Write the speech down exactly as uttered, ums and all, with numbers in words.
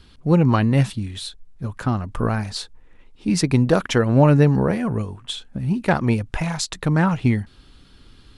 One of my nephews, Elkanah Price, he's a conductor on one of them railroads, and he got me a pass to come out here.